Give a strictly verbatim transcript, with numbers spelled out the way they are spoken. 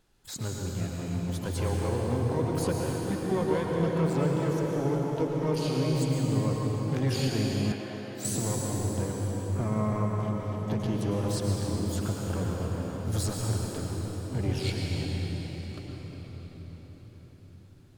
Снова статья Уголовного кодекса предполагает наказание вплоть до пожизненного лишения свободы. А такие дела рассматриваются, как правило, в закрытом режиме.